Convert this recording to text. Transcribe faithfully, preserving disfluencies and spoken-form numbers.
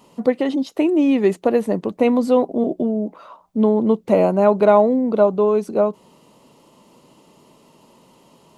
Porque a gente tem níveis, por exemplo, temos o o o no no TEA, né, o grau um, grau dois, grau